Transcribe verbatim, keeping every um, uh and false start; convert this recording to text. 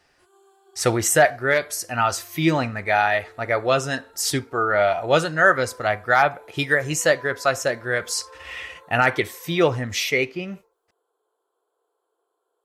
So we set grips, and I was feeling the guy. Like I wasn't super, uh, I wasn't nervous, but I grabbed, he, he set grips, I set grips, and I could feel him shaking.